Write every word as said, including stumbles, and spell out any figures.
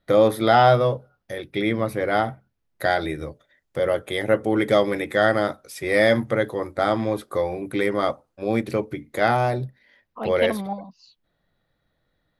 Todos lados el clima será cálido, pero aquí en República Dominicana siempre contamos con un clima muy tropical. Ay, por qué eso, hermoso.